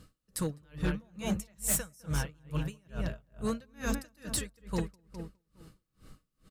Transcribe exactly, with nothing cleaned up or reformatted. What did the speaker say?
betonar hur många intressen som är involverade. Under mötet uttryckte Putin